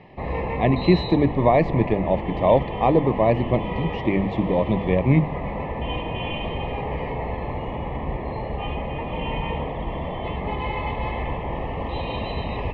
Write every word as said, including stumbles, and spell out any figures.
Eine Kiste mit Beweismitteln aufgetaucht. Alle Beweise konnten Diebstählen zugeordnet werden.